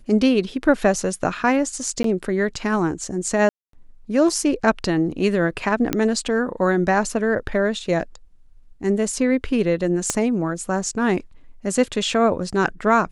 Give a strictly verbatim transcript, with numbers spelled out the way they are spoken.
Indeed, he professes the highest esteem for your talents and says, "You'll see Upton either a cabinet minister or ambassador at Paris yet." And this he repeated in the same words last night, as if to show it was not dropped